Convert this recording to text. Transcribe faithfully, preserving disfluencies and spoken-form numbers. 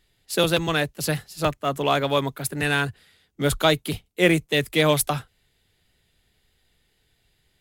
se on semmoinen, että se, se saattaa tulla aika voimakkaasti nenään. Myös kaikki eritteet kehosta